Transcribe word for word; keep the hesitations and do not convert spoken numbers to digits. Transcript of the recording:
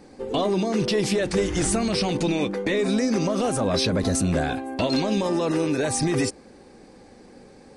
Alman keyfiyyətli Isana şampunu Berlin mağazalar şəbəkəsində. Alman mallarının rəsmi